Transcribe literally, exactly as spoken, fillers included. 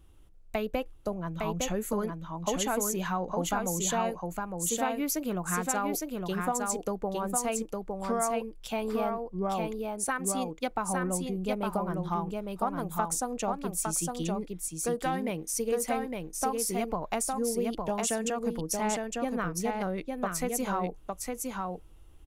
被逼到銀行取款，好彩事後毫髮無傷。事發於星期六下晝，警方接到報案稱 Crow Canyon Road 三千一百號路段嘅美國銀行可能發生咗劫持事件。據該名司機稱，當時一部 S U V 撞上咗佢部車，一男一女落車之後，落車之後。